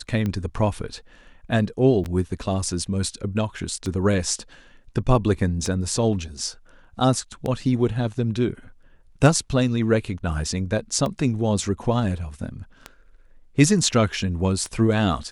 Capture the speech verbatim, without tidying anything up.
came to the prophet, and all with the classes most obnoxious to the rest, the publicans and the soldiers, asked what he would have them do, thus plainly recognizing that something was required of them. His instruction was throughout